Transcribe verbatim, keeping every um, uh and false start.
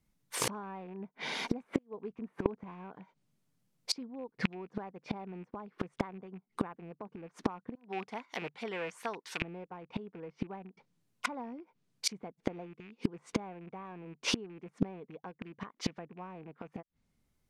Fine. Let's see what we can sort out. She walked towards where the chairman's wife was standing, grabbing a bottle of sparkling water and a pillar of salt from a nearby table as she went. "Hello," she said to the lady, who was staring down in teary dismay at the ugly patch of red wine across her.